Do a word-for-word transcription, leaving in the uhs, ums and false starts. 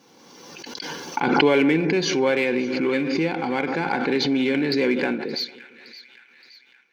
Actualmente su área de influencia abarca a tres millones de habitantes.